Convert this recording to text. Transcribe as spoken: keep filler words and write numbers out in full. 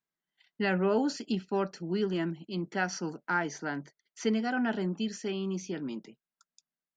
La Rose y Fort William en Castle Island se negaron a rendirse inicialmente.